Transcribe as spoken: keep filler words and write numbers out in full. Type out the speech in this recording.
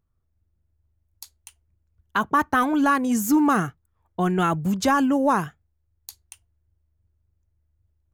Àpáta ńlá ní Zuma, ọ̀nà Àbújá ló wà.